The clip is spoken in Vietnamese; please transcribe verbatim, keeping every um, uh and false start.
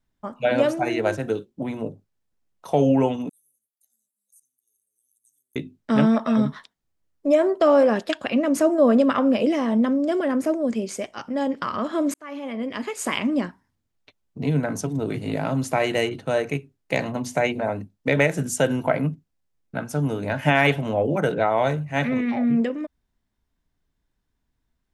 Ờ, Ba giống homestay thì bà sẽ được nguyên một khu luôn. Nếu mà ờ, ờ, nhóm tôi là chắc khoảng năm sáu người, nhưng mà ông nghĩ là năm nếu mà năm sáu người thì sẽ ở, nên ở homestay hay là nên ở khách sạn nhỉ? nếu năm sáu người thì ở homestay đi, thuê cái căn homestay nào bé bé xinh xinh, khoảng năm sáu người ở hai phòng ngủ là được rồi, hai Ừ, phòng ngủ. ừ, đúng.